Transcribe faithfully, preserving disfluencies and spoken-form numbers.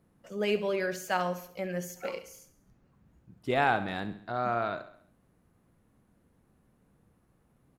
label yourself in this space? Yeah, man. Uh,